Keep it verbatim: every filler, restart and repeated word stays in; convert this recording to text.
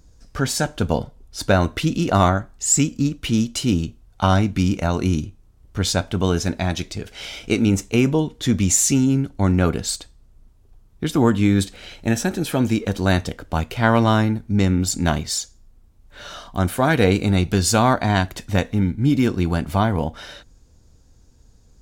Perceptible, spelled P E R C E P T I B L E. Perceptible is an adjective. It means able to be seen or noticed. Here's the word used in a sentence from The Atlantic by Caroline Mims Nice. On Friday, in a bizarre act that immediately went viral,